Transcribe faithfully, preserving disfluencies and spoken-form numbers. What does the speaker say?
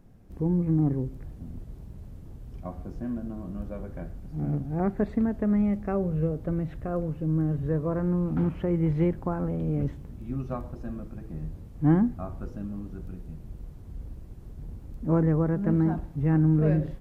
Pomos na roupa. A alfacema não, não usava cá? A alfacema também é cá usa, também se cá usa, mas agora não, não sei dizer qual é este. E usa a alfacema para quê? Hã? A alfacema usa para quê? Olha, agora não também sabe. Já não me lembro.